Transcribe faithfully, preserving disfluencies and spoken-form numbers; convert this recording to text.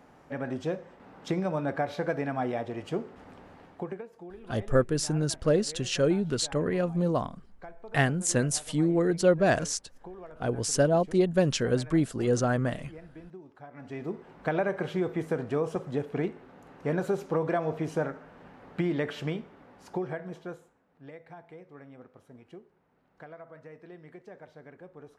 I purpose in this place to show you the story of Milan. And since few words are best, I will set out the adventure as briefly as I may. Kallara Krishi Officer Joseph Jeffrey, N S S Program Officer P. Lakshmi, School Headmistress Lekha K. തുടങ്ങിയവർ പ്രസംഗിച്ചു. കല്ലറ പഞ്ചായത്തിലെ മികച്ച കർഷകർക്ക് പുരസ്കാരം